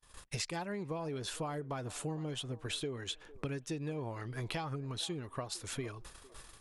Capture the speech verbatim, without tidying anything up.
A scattering volley was fired by the foremost of the pursuers, but it did no harm, and Calhoun was soon across the field.